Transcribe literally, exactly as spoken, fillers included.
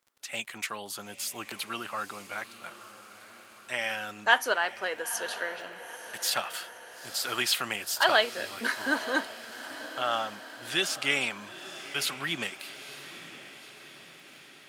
tank controls, and it's like it's really hard going back to that. And that's what I played the Switch version. It's tough. It's at least for me. It's tough. I liked it. Like, oh. um, this game, this remake,